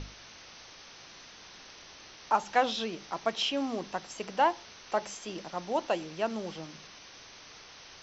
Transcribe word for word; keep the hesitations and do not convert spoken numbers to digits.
а скажи а почему так всегда такси работаю я нужен